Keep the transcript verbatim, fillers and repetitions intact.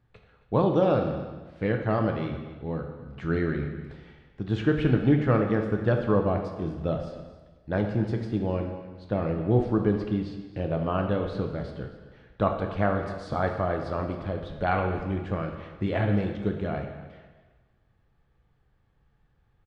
Well done. Fair comedy, or dreary. The description of Neutron against the Death Robots is thus. nineteen sixty-one, starring Wolf Rubinsky's and Armando Sylvester. Doctor Carrot's sci-fi zombie types battle with Neutron, the Atom Age good guy.